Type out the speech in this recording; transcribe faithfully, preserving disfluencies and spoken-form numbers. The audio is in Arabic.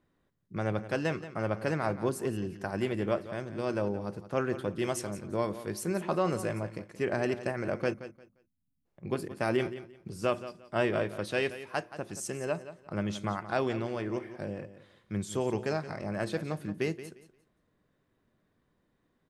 ما انا بتكلم انا بتكلم على الجزء التعليمي دلوقتي، فاهم؟ اللي هو لو هتضطر توديه مثلا اللي هو في سن الحضانة زي ما ك- كتير اهالي بتعمل او كده. جزء تعليم بالظبط، ايوه ايوه. فشايف حتى في السن ده انا مش مع قوي ان هو يروح آه، من صغره كده. يعني انا شايف ان هو في البيت